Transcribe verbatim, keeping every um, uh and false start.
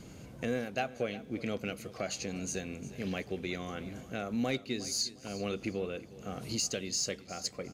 And then at that point, we can open up for questions, and you know, Mike will be on. Uh, Mike is uh, one of the people that uh, he studies psychopaths quite